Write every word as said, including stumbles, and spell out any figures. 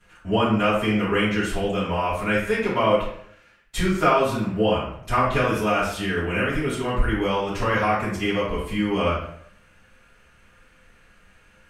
one nothing. The Rangers hold them off. And I think about two thousand one, Tom Kelly's last year, when everything was going pretty well. LaTroy Hawkins gave up a few uh,